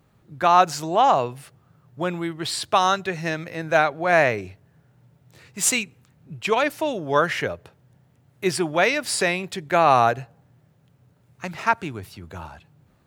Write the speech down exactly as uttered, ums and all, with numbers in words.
God's love when we respond to Him in that way. You see, joyful worship is a way of saying to God, I'm happy with you, God.